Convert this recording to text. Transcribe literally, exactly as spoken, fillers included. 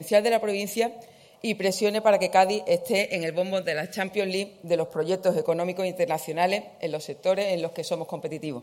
de la provincia y presione para que Cádiz esté en el bombo de la Champions League de los proyectos económicos internacionales en los sectores en los que somos competitivos.